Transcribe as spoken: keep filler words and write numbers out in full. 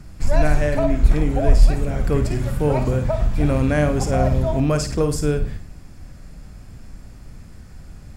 Not had any, any relationship with our coaches before, but you know now it's uh, we're much closer.